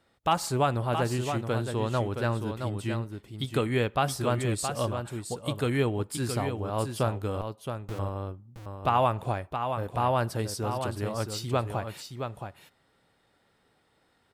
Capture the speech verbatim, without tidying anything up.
八十万的话再去区分说，那我这样子平均一个月八十万除以十二嘛，我一个月我至少我要赚个呃八万块，八万八万乘以十二是九十六，呃七万块，七万块。